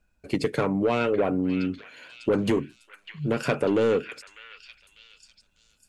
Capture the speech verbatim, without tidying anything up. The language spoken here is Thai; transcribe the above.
กิจกรรมว่างวันวันหยุดนักขัตฤกษ์